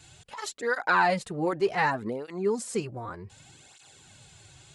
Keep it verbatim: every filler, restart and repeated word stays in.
Cast your eyes toward the avenue and you'll see one.